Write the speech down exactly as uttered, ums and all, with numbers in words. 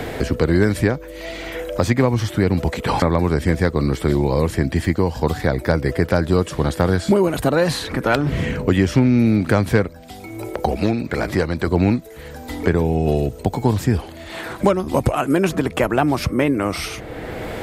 de supervivencia. Así que vamos a estudiar un poquito. Hablamos de ciencia con nuestro divulgador científico Jorge Alcalde. ¿Qué tal, George? Buenas tardes. Muy buenas tardes. ¿Qué tal? Oye, es un cáncer común, relativamente común, pero poco conocido. Bueno, al menos del que hablamos menos.